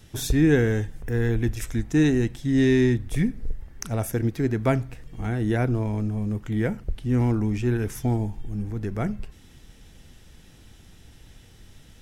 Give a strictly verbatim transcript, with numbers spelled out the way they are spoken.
Aussi, euh, euh, les difficultés qui est dues à la fermeture des banques. Ouais, il y a nos, nos, nos clients qui ont logé les fonds au niveau des banques.